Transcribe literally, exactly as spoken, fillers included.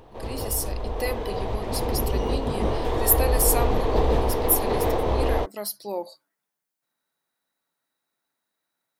кризиса и темпы его распространения застали самых опытных специалистов мира врасплох.